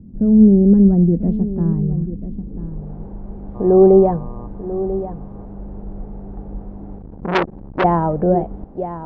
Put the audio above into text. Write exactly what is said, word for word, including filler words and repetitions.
พรุ่งนี้มันวันหยุดราชการรู้หรือยังรู้หรือยังยาวด้วยยาว